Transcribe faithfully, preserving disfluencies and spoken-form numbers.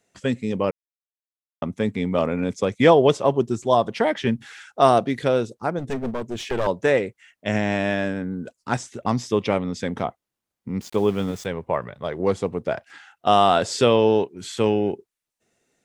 thinking about I'm thinking about it, and it's like, yo, what's up with this law of attraction? Uh, because I've been thinking about this shit all day, and I st- I'm still driving the same car. I'm still living in the same apartment. Like, what's up with that? Uh, so, so